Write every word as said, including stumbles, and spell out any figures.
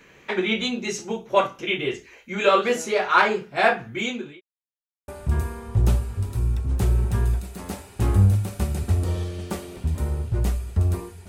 I am reading this book for three days. You will always say, I have been reading.